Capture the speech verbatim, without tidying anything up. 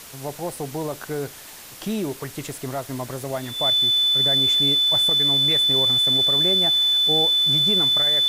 Вопросов было к Киеву, политическим разным образованиям партий, когда они шли, особенно в местные органы самоуправления, о едином проекте.